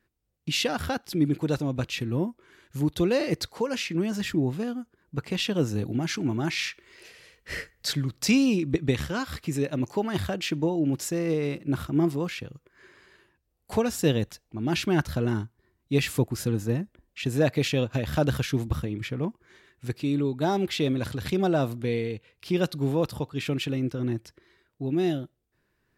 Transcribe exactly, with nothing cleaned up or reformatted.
אישה אחת מנקודת המבט שלו, והוא תולה את כל השינוי הזה שהוא עובר בקשר הזה. הוא משהו ממש תלותי בהכרח, כי זה המקום האחד שבו הוא מוצא נחמה ואושר. כל הסרט, ממש מההתחלה, יש פוקוס על זה, שזה הקשר האחד החשוב בחיים שלו, וכאילו גם כשהם מלכלכים עליו בקיר התגובות, חוק ראשון של האינטרנט, הוא אומר,